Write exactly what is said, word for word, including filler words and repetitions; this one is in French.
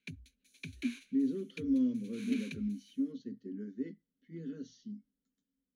Les autres membres de la commission s'étaient levés, puis rassis.